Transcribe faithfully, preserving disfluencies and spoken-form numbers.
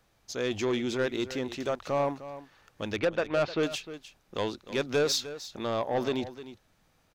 say joe user at A T and T dot com. When they get that message, they'll get this, and uh, all they need